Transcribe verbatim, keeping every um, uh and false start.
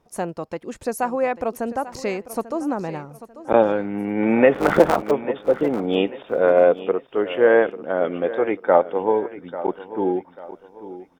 To teď už přesahuje procenta tři. Co to znamená? Neznamená to v podstatě nic, protože metodika toho výpočtu